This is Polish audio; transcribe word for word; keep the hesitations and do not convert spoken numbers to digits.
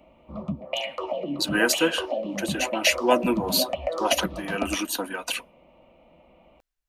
Zły jesteś? Przecież masz ładny głos, zwłaszcza gdy je rozrzuca wiatr.